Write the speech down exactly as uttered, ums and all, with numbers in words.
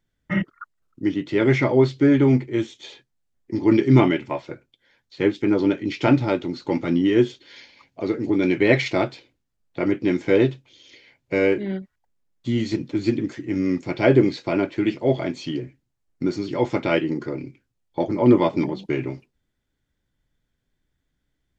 Militärische Ausbildung ist im Grunde immer mit Waffe. Selbst wenn da so eine Instandhaltungskompanie ist, also im Grunde eine Werkstatt, da mitten im Feld, äh, Mhm. die sind, sind im, im Verteidigungsfall natürlich auch ein Ziel. Müssen sich auch verteidigen können. Brauchen auch eine Mhm. Waffenausbildung.